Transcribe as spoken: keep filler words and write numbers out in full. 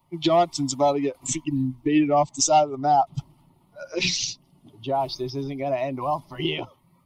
Johnson's about to get freaking baited off the side of the map. Josh, this isn't going to end well for you.